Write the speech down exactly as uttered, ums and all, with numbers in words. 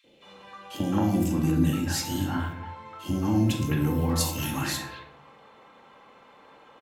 Home for the nation, home to the Lord's finest.